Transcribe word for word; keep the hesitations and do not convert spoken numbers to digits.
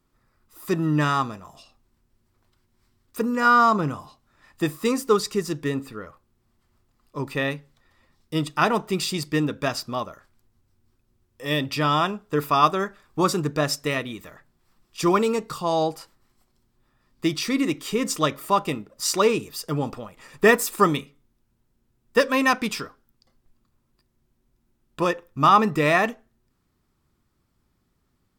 phenomenal. Phenomenal. The things those kids have been through. Okay? And I don't think she's been the best mother. And John, their father, wasn't the best dad either. Joining a cult. They treated the kids like fucking slaves at one point. That's from me. That may not be true. But mom and dad,